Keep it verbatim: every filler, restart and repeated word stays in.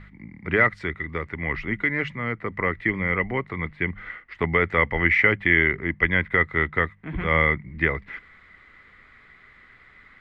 реакция, когда ты можешь. И, конечно, это проактивная работа над тем, чтобы это оповещать и, и понять, как, как uh-huh. куда делать.